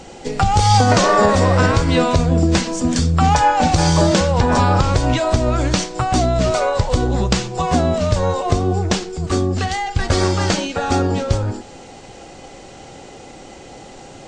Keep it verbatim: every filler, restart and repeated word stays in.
Oh, I'm yours. Oh, I'm yours. Oh, oh, baby, do you believe I'm yours?